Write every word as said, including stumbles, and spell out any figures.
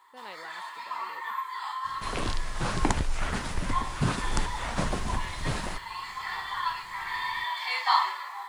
Then I laughed about it.